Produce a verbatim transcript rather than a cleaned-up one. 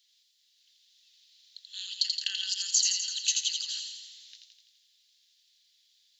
мультик про разноцветных чудиков.